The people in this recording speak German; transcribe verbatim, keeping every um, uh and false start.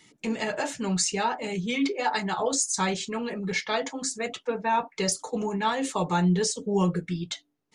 Im Eröffnungsjahr erhielt er eine Auszeichnung im Gestaltungswettbewerb des Kommunalverbandes Ruhrgebiet.